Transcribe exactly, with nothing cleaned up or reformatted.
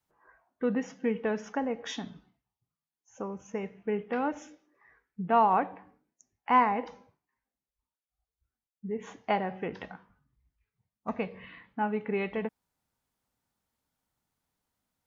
to this filters collection. So say filters dot add this error filter. Okay, now we created